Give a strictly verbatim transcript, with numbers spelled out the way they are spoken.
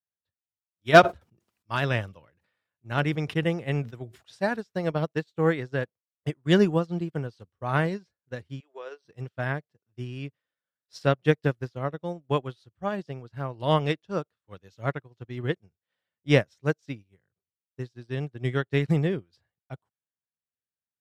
Yep, my landlord. Not even kidding. And the saddest thing about this story is that it really wasn't even a surprise that he was, in fact, the subject of this article. What was surprising was how long it took for this article to be written. Yes, let's see here. This is in the New York Daily News.